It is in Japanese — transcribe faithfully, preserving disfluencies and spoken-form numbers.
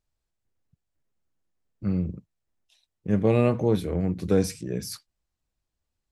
うん。いや、バナナ工場、本当大好きです。